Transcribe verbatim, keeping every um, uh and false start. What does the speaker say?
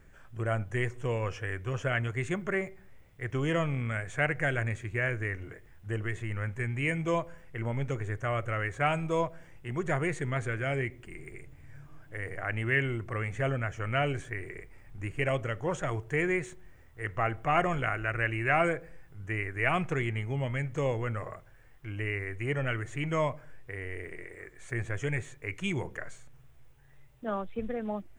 durante estos eh, dos años, que siempre estuvieron cerca de las necesidades del, del vecino, entendiendo el momento que se estaba atravesando, y muchas veces, más allá de que eh, a nivel provincial o nacional se dijera otra cosa, ustedes eh, palparon la, la realidad de, de Amtro y en ningún momento, bueno, le dieron al vecino eh, sensaciones equívocas. No, siempre hemos